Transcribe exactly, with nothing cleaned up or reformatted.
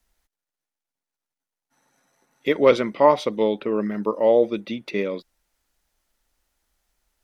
It was impossible to remember all the details.